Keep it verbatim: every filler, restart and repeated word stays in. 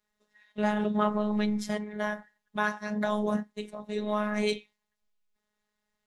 là lúc mà vợ mình sinh là ba tháng đầu thì có bị ngoài